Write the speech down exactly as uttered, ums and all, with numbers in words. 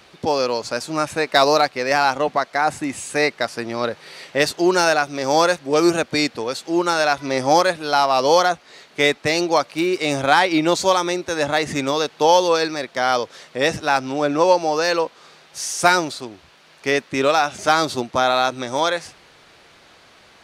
poderosa. Es una secadora que deja la ropa casi seca, señores. Es una de las mejores, vuelvo y repito, es una de las mejores lavadoras que tengo aquí en R A I, y no solamente de R A I, sino de todo el mercado. Es la, el nuevo modelo Samsung, que tiró la Samsung para las mejores